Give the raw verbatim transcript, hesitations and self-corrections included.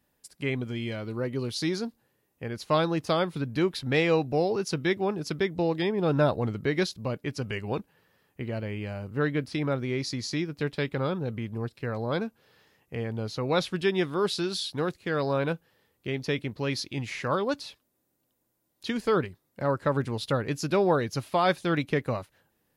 game of the uh, the regular season, and it's finally time for the Duke's Mayo Bowl. It's a big one. It's a big bowl game. You know, not one of the biggest, but it's a big one. You got a uh, very good team out of the A C C that they're taking on. That'd be North Carolina. And uh, so West Virginia versus North Carolina, game taking place in Charlotte. two thirty, our coverage will start. It's a, don't worry, it's a five thirty kickoff.